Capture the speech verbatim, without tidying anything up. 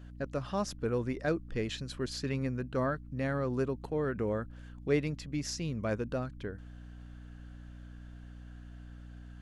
At the hospital, the outpatients were sitting in the dark, narrow little corridor, waiting to be seen by the doctor.